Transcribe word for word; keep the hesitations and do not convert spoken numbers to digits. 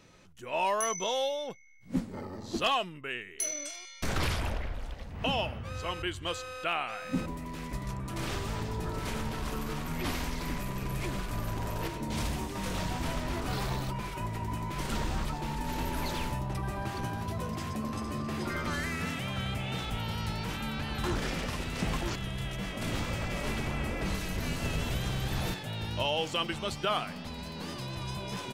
Adorable zombie. All zombies must die. All zombies must die.